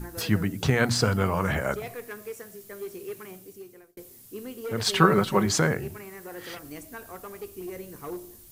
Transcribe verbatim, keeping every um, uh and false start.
to you, but you can't send it on ahead. That's true. That's what he's saying.